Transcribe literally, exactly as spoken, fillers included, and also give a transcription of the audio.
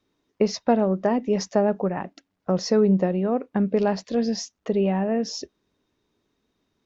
És peraltat i està decorat, el seu interior, amb pilastres estriades.